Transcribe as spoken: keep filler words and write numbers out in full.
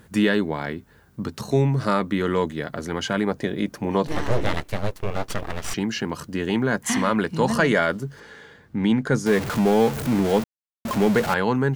די איי וואי בתחום הביולוגיה. אז למשל אם את תראי תמונות, תראי תמונות של אנשים שמחדירים לעצמם לתוך היד, מין כזה כמו תנועות, כמו באיירון מן,